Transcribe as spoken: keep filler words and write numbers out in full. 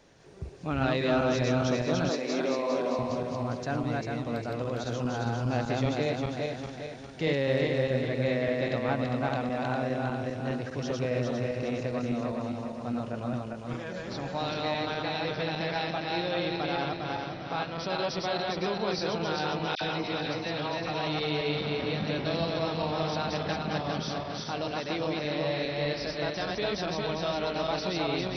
Bueno, la idea no es seguir o marcharme, por lo tanto, pues es una, una decisión que, que tendré que tomar, una cambiada del discurso que, que hice cuando, cuando renové. Son jugadores que marcan la diferencia en cada partido y para, para, para nosotros y para el club pues es una, una bendición, ¿no? Ojalá y, y, y entre todos podamos acercarnos al objetivo que es esta Champions, hemos puesto ahora otro paso y